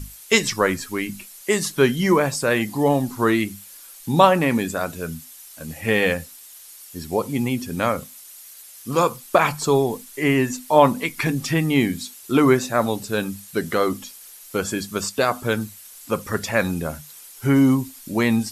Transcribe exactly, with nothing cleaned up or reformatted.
It's race week, it's the U S A Grand Prix. My name is Adam, and here is what you need to know. The battle is on, it continues. Lewis Hamilton, the GOAT, versus Verstappen, the Pretender. Who wins